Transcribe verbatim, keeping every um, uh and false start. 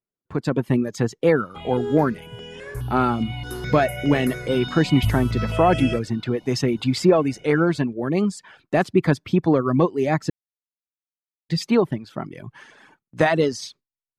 puts up a thing that says error or warning. Um, but when a person who's trying to defraud you goes into it, they say, do you see all these errors and warnings? That's because people are remotely accessing to steal things from you. That is